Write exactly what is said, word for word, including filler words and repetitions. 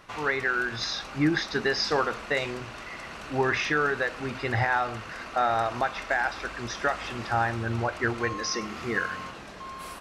operators used to this sort of thing, we're sure that we can have uh, much faster construction time than what you're witnessing here.